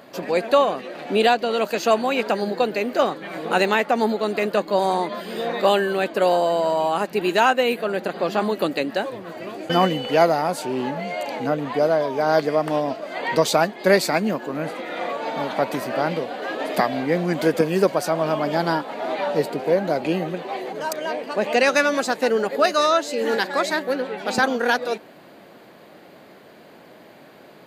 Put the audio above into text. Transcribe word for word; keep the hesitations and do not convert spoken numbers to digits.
Por supuesto, mira todos los que somos y estamos muy contentos. Además estamos muy contentos con, con nuestras actividades y con nuestras cosas, muy contentas. Una olimpiada, sí, una olimpiada, ya llevamos dos años, tres años con él, eh, participando. Está muy bien, muy entretenido, pasamos la mañana estupenda aquí, hombre. Pues creo que vamos a hacer unos juegos y unas cosas, bueno, pasar un rato.